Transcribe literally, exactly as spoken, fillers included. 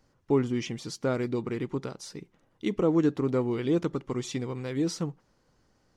пользующимся старой доброй репутацией, и проводят трудовое лето под парусиновым навесом